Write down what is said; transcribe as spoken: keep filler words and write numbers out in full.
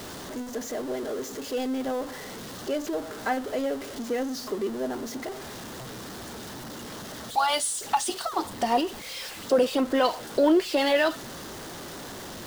artista sea bueno de este género. ¿Qué es lo, hay algo que quisieras descubrir de la música? Pues así como tal, por ejemplo, un género